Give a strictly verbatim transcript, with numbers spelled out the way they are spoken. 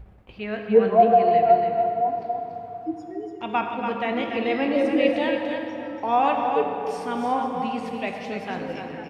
here only eleven. अब आपको बताना है eleven is greater or some of these fractions are there.